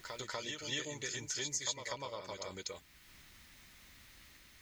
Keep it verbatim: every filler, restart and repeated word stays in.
zur Kalibrierung der intrinsischen Kameraparameter.